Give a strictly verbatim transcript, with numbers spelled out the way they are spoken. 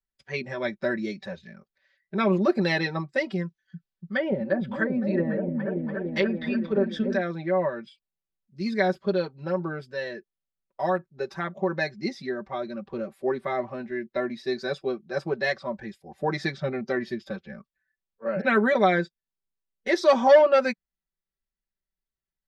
Peyton had like thirty-eight touchdowns. And I was looking at it and I'm thinking, man, that's crazy that A P put up two thousand yards. These guys put up numbers that are the top quarterbacks this year are probably going to put up forty-five hundred, thirty-six. That's what that's what Dak's on pace for, forty-six hundred, thirty-six touchdowns. Right. Then I realized it's a whole nother